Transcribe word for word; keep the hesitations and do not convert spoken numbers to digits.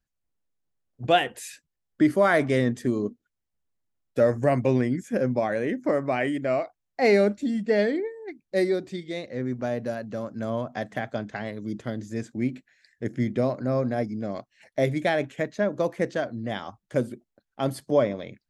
But before I get into the rumblings in Marley for my, you know, A O T game, A O T game, everybody that don't know, Attack on Titan returns this week. If you don't know, now you know. And if you got to catch up, go catch up now, because I'm spoiling.